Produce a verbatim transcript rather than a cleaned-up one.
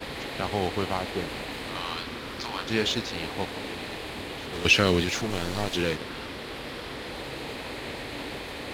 然后我会发现，呃，做完这些事情以后，有的事儿我就出门了之类的。